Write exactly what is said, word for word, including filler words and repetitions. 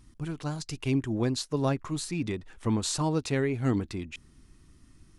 but at last he came to whence the light proceeded, from a solitary hermitage.